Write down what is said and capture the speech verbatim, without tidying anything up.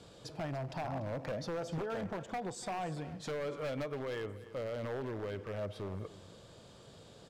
paint on top. Oh, okay. So that's very okay. important. It's called the sizing. So uh, another way of, uh, an older way perhaps of